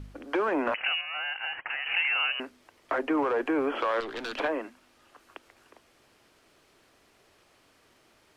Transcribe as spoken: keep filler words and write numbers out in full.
doing that. I do what I do, so I entertain.